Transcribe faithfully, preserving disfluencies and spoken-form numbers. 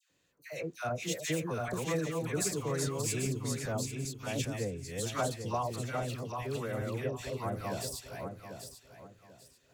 呃，这个这个 story is from ninety days. It's quite long, quite long, where we have podcast.